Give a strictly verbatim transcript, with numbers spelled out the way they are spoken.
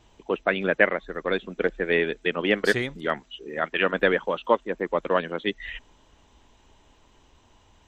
el juego España-Inglaterra, si recordáis, un trece de noviembre, sí. Y vamos, eh, anteriormente había jugado a Escocia hace cuatro años así.